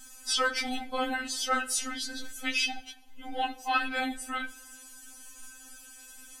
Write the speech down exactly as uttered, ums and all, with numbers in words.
Searching in Bunner's search is efficient. You won't find any fruit.